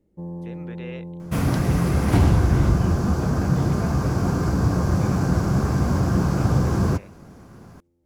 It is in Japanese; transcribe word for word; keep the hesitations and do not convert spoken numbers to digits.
全部で